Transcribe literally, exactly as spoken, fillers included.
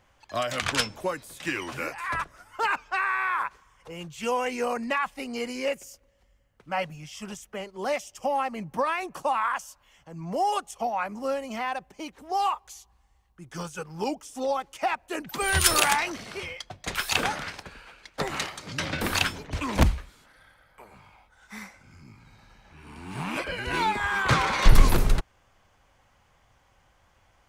I have grown quite skilled at... Enjoy your nothing, idiots! Maybe you should have spent less time in brain class and more time learning how to pick locks. Because it looks like Captain Boomerang...